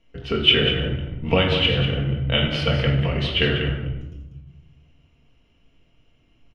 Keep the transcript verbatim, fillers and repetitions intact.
said Chairman, Vice Chairman, and Second Vice Chairman.